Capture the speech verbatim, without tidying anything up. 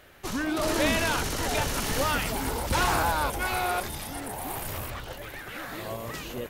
Man up! I got some blind! Ah! Oh shit.